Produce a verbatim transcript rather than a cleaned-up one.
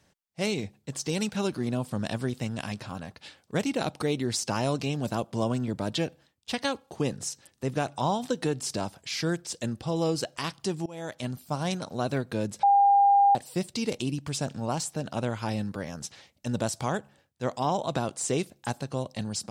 Hey, it's Danny Pellegrino from Everything Iconic. Ready to upgrade your style game without blowing your budget? Check out Quince. They've got all the good stuff, shirts and polos, activewear, and fine leather goods at fifty to eighty percent less than other high-end brands. And the best part? They're all about safe, ethical, and responsible.